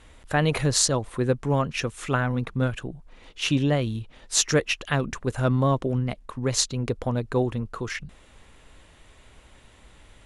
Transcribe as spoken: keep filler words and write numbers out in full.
Fanning herself with a branch of flowering myrtle, she lay, stretched out with her marble neck resting upon a golden cushion.